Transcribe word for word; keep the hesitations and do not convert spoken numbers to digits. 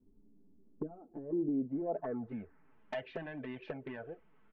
क्या M D G और M G action and reaction pair है?